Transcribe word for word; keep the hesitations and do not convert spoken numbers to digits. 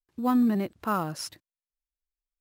One minute passed.